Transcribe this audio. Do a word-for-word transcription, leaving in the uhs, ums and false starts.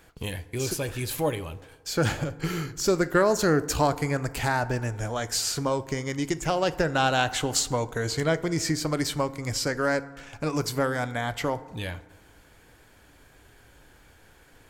Yeah, he looks so, like he's forty-one. So, so the girls are talking in the cabin and they're like smoking, and you can tell like they're not actual smokers. You know, like when you see somebody smoking a cigarette and it looks very unnatural. Yeah.